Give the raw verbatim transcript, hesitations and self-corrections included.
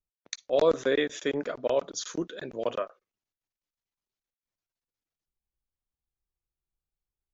All they think about is food and water.